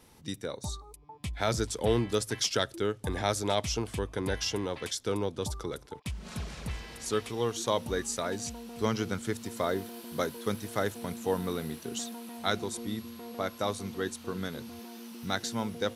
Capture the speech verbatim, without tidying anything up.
Details. Has its own dust extractor and has an option for connection of external dust collector. Circular saw blade size two hundred fifty-five by twenty-five point four millimeters. Idle speed five thousand radians per minute. Maximum depth